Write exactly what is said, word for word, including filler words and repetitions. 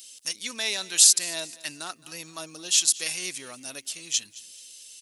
that you may understand and not blame my malicious behavior on that occasion.